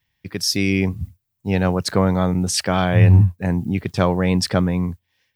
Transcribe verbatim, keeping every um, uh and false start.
you could see, you know, what's going on in the sky, mm-hmm. and, and you could tell rain's coming